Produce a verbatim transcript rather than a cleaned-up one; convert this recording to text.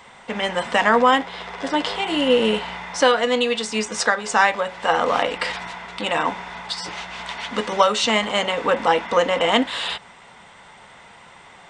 in the thinner one. Where's my kitty? So, and then you would just use the scrubby side with the, like, you know, with the lotion, and it would like blend it in.